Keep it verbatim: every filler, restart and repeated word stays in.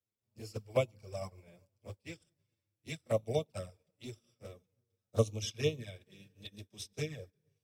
не забывать главное. Вот их, их работа, их размышления и не, не пустые,